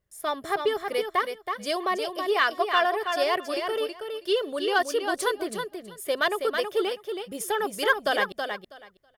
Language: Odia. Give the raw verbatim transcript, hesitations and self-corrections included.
ସମ୍ଭାବ୍ୟ କ୍ରେତା ଯେଉଁମାନେ ଏହି ଆଗକାଳର ଚେୟାରଗୁଡ଼ିକରେ କି ମୂଲ୍ୟ ଅଛି ବୁଝନ୍ତିନି, ସେମାନଙ୍କୁ ଦେଖିଲେ ଭୀଷଣ ବିରକ୍ତ ଲାଗେ।